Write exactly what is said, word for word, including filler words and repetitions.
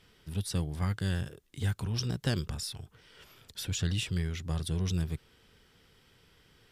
Zwrócę uwagę, jak różne tempa są. Słyszeliśmy już bardzo różne wy...